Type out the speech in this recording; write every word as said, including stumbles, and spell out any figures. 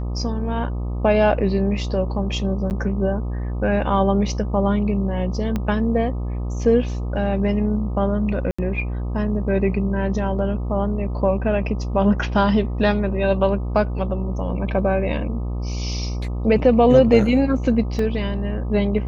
Sonra bayağı üzülmüştü o komşumuzun kızı. Böyle ağlamıştı falan günlerce. Ben de sırf e, benim balığım da ölür, ben de böyle günlerce ağlarım falan diye korkarak hiç balık sahiplenmedim ya da balık bakmadım bu zamana kadar yani. Bete Ya balığı ben dediğin nasıl bir tür yani? Rengi